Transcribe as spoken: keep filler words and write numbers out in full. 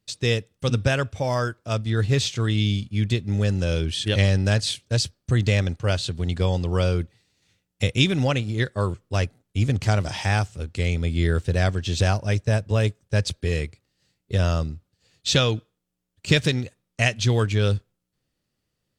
that for the better part of your history, you didn't win those. Yep. And that's, that's pretty damn impressive when you go on the road. Even one a year, or like even kind of a half a game a year, if it averages out like that, Blake, that's big. Um, so Kiffin at Georgia,